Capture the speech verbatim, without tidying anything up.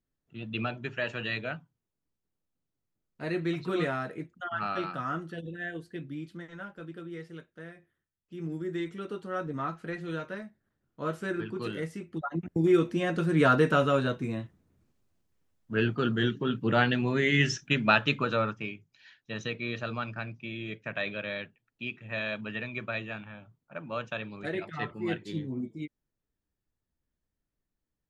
ये दिमाग भी फ्रेश हो जाएगा। अरे अच्छा बिल्कुल वो- यार, इतना आजकल हाँ। काम चल रहा है, उसके बीच में ना कभी कभी ऐसे लगता है कि मूवी देख लो तो थोड़ा दिमाग फ्रेश हो जाता है। और फिर कुछ बिल्कुल ऐसी पुरानी मूवी होती हैं तो फिर यादें ताज़ा हो जाती हैं। बिल्कुल बिल्कुल, पुराने मूवीज की बात ही कुछ और थी। जैसे कि सलमान खान की एक था टाइगर है, किक है, बजरंगी भाईजान है, अरे बहुत सारी मूवी थी, अरे अक्षय काफी कुमार अच्छी की। मूवी थी।